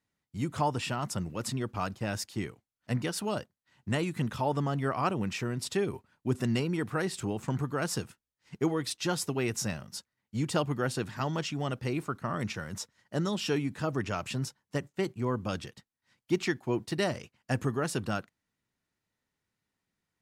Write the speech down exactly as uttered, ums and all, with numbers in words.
You call the shots on what's in your podcast queue. And guess what? Now you can call them on your auto insurance too with the Name Your Price tool from Progressive. It works just the way it sounds. You tell Progressive how much you want to pay for car insurance, and they'll show you coverage options that fit your budget. Get your quote today at progressive dot com.